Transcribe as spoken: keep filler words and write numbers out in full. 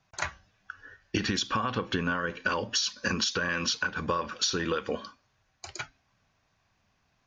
It is part of Dinaric Alps and stands at above sea level.